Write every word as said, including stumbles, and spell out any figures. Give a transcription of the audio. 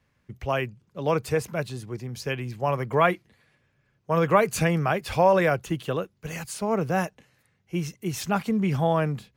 who played a lot of test matches with him, said he's one of the great one of the great teammates, highly articulate. But outside of that, he's he snuck in behind